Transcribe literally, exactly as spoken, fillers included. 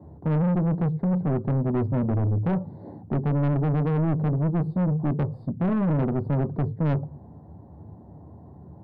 Pour une de vos questions sur le thème du logement de l'habitat, l'étonnement de vos abonnés auquel vous aussi vous pouvez participer en adressant votre question